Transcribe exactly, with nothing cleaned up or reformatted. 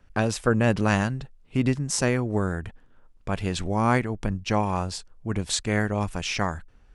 As for Ned Land, he didn't say a word, but his wide-open jaws would have scared off a shark.